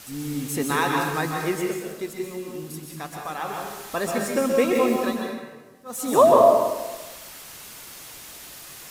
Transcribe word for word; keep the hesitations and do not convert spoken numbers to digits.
de cenários, mas eles, porque eles têm um, um sindicato separado, parece que eles também vão entrar em... Então, assim, ó...